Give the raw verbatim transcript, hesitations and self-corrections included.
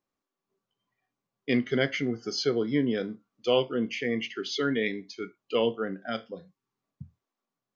In connection with the civil union, Dahlgren changed her surname to Dahlgren-Adling.